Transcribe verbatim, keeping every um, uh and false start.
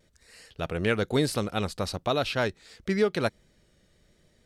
La premier de Queensland, Anastasia Palaszczuk, pidió que la